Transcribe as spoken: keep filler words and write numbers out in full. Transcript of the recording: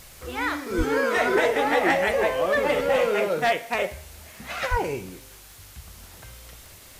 Yeah. Hey, hey, hey, hey, hey, hey, hey, hey, hey, hey, hey.